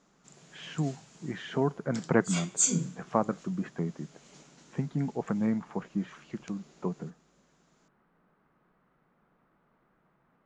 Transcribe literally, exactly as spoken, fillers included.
Sue is short and pregnant, a father to be stated, thinking of a name for his future daughter.